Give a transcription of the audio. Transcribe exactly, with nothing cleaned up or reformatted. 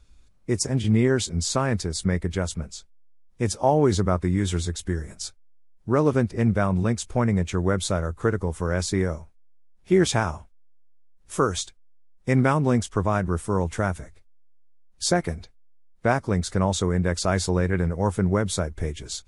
Its engineers and scientists make adjustments. It's always about the user's experience. Relevant inbound links pointing at your website are critical for S E O. Here's how. First, inbound links provide referral traffic. Second, backlinks can also index isolated and orphan website pages.